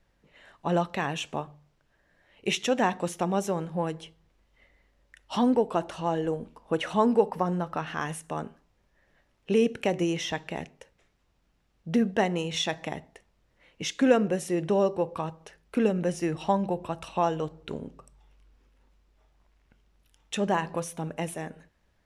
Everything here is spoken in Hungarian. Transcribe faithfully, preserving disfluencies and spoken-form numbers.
a lakásba, és csodálkoztam azon, hogy hangokat hallunk, hogy hangok vannak a házban, lépkedéseket, dübbenéseket, és különböző dolgokat, különböző hangokat hallottunk. Csodálkoztam ezen.